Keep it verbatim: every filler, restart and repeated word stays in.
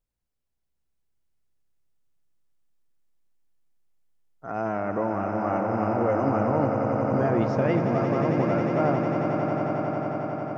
Claro, mano, mano, mano, bueno, mano, me avisa y mano, mano, moral, pa.